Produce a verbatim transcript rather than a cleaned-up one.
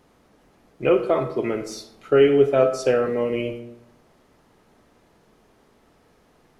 No compliments, pray without ceremony.